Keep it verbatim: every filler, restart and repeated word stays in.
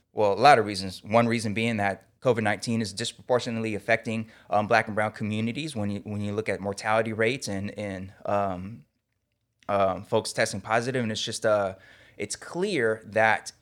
Well, a lot of reasons. One reason being that COVID nineteen is disproportionately affecting um, Black and brown communities when you when you look at mortality rates and and um, um, folks testing positive, and it's just uh, it's clear that